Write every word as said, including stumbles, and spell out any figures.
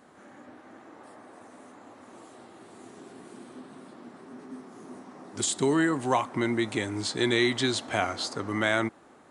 The story of Rockman begins in ages past of a man